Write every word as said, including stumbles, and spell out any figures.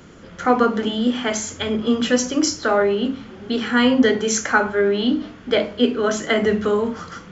probably has an interesting story behind the discovery that it was edible.